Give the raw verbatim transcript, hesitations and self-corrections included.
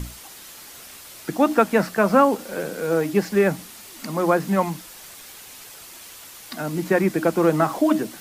Так вот, как я сказал, если мы возьмем метеориты, которые находят,